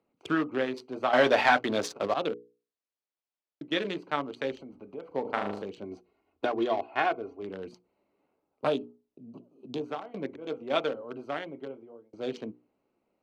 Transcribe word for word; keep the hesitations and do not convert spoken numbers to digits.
through grace, desire the happiness of others. To get in these conversations, the difficult conversations that we all have as leaders, like desiring the good of the other or desiring the good of the organization